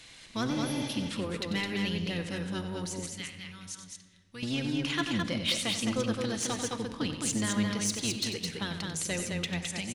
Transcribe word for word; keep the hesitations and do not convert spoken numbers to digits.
While they were looking for it, Mary leaned over her horse's neck and asked, "Were you and Cavendish setting all the philosophical points now in dispute that you found us so interesting?"